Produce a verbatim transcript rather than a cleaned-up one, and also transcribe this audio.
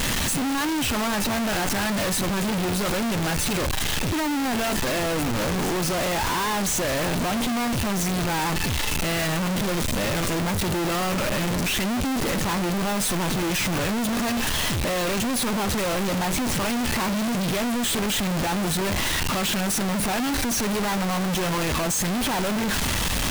سیمانی شما حتما به قطعا صحبت دیروز آقای همتی رو دیدم حالا اوضاع ارز بانک مرکزی و همینطور قیمت دلار شنیدید تحلیل ها صحبت هایشون رو امروز میخوایم راجع به صحبت های آقای همتی اتفاقی تحلیل دیگر داشته باشیم در حضور کارشناس منفعل اقتصادی برنامه‌مون جناب آقای قاسمی که الان